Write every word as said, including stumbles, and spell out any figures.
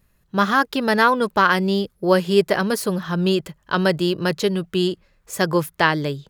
ꯃꯍꯥꯛꯀꯤ ꯃꯅꯥꯎꯅꯨꯄꯥ ꯑꯅꯤ ꯋꯥꯍꯤꯗ ꯑꯃꯁꯨꯡ ꯍꯃꯤꯗ ꯑꯃꯗꯤ ꯃꯆꯟꯅꯨꯄꯤ ꯁꯒꯨꯐꯇꯥ ꯂꯩ꯫